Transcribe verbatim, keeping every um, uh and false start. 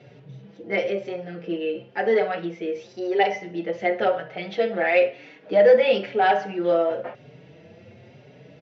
That is in, okay, other than what he says, he likes to be the center of attention, right? The other day in class, we were